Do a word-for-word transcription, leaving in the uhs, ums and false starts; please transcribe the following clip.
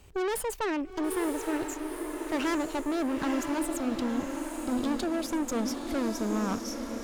We must have spawned in the sound of his voice, for habit had made them almost necessary to me, and interwar senses froze the walls.